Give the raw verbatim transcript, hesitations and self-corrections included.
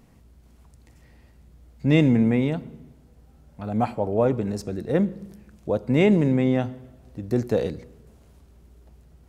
اتنين من مية على محور واي بالنسبة للام، واتنين من مية للدلتا ال.